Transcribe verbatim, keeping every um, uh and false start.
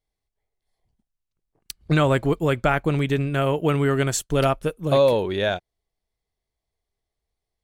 No, like like back when we didn't know when we were gonna split up. That like, oh yeah.